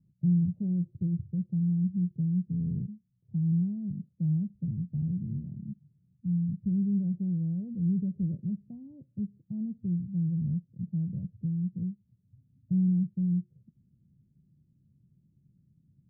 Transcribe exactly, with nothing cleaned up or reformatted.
and hold space for someone who's going through trauma and stress and anxiety and um, changing their whole world, and you get to witness that, it's honestly one of the most incredible experiences. And I think